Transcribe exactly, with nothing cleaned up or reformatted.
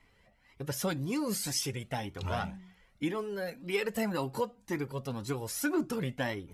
やっぱそういうニュース知りたいとか、はい、いろんなリアルタイムで起こってることの情報をすぐ取りたい。